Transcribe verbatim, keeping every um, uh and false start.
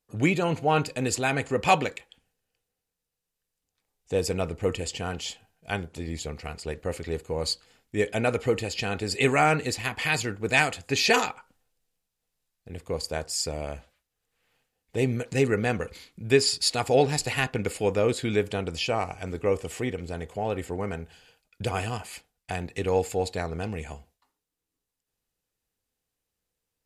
We don't want an Islamic Republic. There's another protest chant, and these don't translate perfectly, of course. The, another protest chant is, Iran is haphazard without the Shah. And of course, that's... Uh, they they remember, this stuff all has to happen before those who lived under the Shah and the growth of freedoms and equality for women die off, and it all falls down the memory hole.